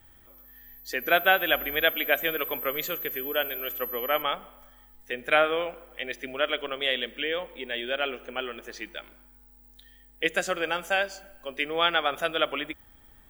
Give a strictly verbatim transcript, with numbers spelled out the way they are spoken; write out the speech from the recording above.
Se trata de la primera aplicación de los compromisos que figuran en nuestro programa, centrado en estimular la economía y el empleo y en ayudar a los que más lo necesitan. Estas ordenanzas continúan avanzando en la política